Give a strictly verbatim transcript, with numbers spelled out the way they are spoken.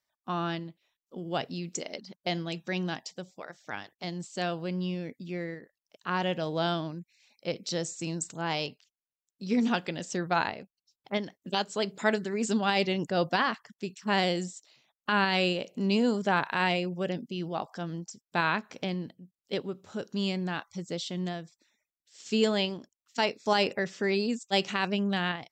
on what you did and like bring that to the forefront. And so when you you're at it alone, it just seems like you're not going to survive. And that's like part of the reason why I didn't go back, because I knew that I wouldn't be welcomed back, and it would put me in that position of feeling fight, flight, or freeze, like having that